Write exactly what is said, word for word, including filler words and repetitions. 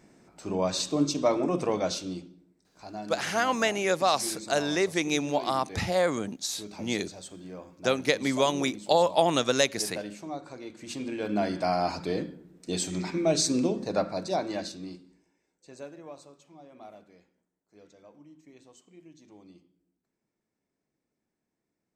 두로와 시돈 지방으로 들어가시니. But how many of us are living in what our parents knew? Don't get me wrong, we honor the legacy. 흉악하게 귀신 들렸나이다 하되 예수는 한 말씀도 대답하지 아니하시니 제자들이 와서 청하여 말하되 그 여자가 우리 뒤에서 소리를 지르오니